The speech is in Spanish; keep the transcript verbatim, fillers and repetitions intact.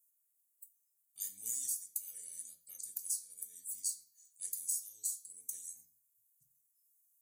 Hay muelles de carga en la parte trasera del edificio, alcanzados por un callejón.